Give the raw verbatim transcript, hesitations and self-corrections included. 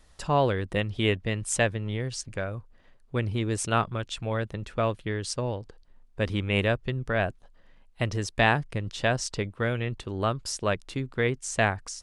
taller than he had been seven years ago, when he was not much more than twelve years old, but he made up in breadth, and his back and chest had grown into lumps like two great sacks.